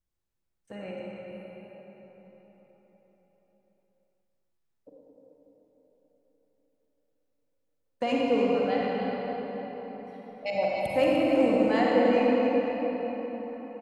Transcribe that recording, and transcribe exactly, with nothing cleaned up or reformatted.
Sei. Tem tudo, né? É, tem de tudo, né? Teve